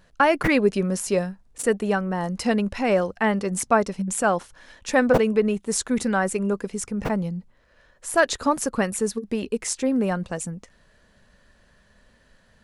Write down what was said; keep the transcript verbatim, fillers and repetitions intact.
I agree with you, monsieur, said the young man, turning pale and, in spite of himself, trembling beneath the scrutinizing look of his companion. Such consequences would be extremely unpleasant.